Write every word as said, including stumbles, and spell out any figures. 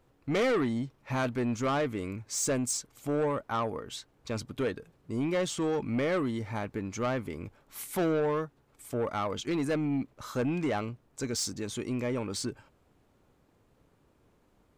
Mary had been driving since four hours. 这样是不对的，你应该说 Mary had been driving for four hours， 因为你在衡量这个时间，所以应该用的是